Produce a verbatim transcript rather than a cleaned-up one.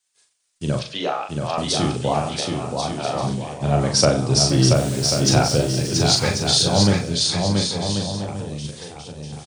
you know, fiat, you know, onto the blockchain, blockchain, and I'm excited to see, excited to see it's happening. It's happening. There's so many, there's so many, so many.